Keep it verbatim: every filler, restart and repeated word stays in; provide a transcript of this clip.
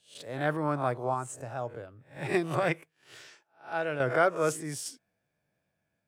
and everyone like wants to help him. And like, I don't know. God bless these